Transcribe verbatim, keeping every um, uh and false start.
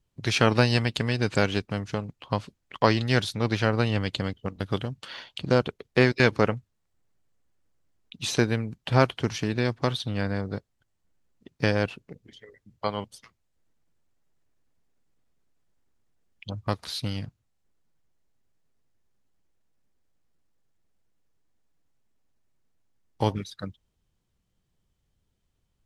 Dışarıdan yemek yemeyi de tercih etmem şu an. Haf- ayın yarısında dışarıdan yemek yemek zorunda kalıyorum. Gider evde yaparım. İstediğim her tür şeyi de yaparsın yani evde. Eğer bana olursa. Haklısın ya. O da sıkıntı.